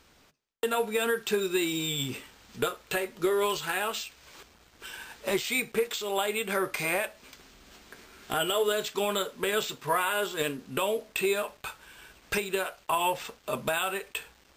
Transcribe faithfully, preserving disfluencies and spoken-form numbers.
Been over yonder to the duct tape girl's house, and she pixelated her cat. I know that's going to be a surprise, and don't tip Peter off about it.